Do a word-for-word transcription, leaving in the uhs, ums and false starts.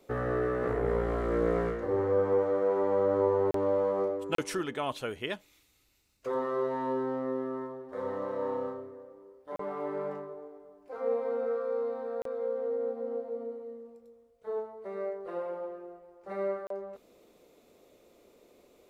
No true legato here.